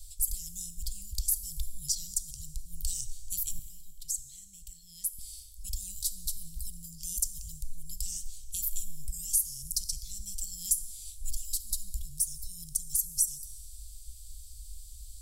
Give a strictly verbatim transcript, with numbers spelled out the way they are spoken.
สถานีวิทยุเทศบาลทุ่งหัวช้างจังหวัดลำพูนค่ะ เอฟ เอ็ม หนึ่งศูนย์หกจุดสองห้า เมกะเฮิรตซ์วิทยุชุมชนคนเมืองลี้จังหวัดลำพูนนะคะ เอฟ เอ็ม หนึ่งศูนย์สามจุดเจ็ดห้า เมกะเฮิรตซ์วิทยุชุมชนปฐมสาครจังหวัดสมุทรสาคร